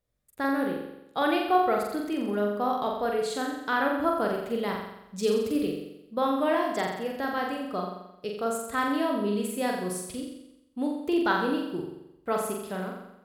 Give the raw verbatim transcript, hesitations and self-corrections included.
ସ୍ଥାନରେ ଅନେକ ପ୍ରସ୍ତୁତିମୂଳକ ଅପରେସନ୍ ଆରମ୍ଭ କରିଥିଲା, ଯେଉଁଥିରେ ବଙ୍ଗଳା ଜାତୀୟତାବାଦୀଙ୍କ ଏକ ସ୍ଥାନୀୟ ମିଲିସିଆ ଗୋଷ୍ଠୀ ମୁକ୍ତି ବାହିନୀକୁ ପ୍ରଶିକ୍ଷଣ